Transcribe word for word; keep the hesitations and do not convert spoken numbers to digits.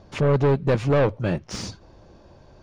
further developments.